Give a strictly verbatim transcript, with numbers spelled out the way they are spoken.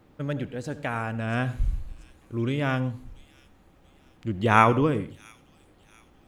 มันมันหยุดราชการนะรู้หรือยังหยุดยาวด้วย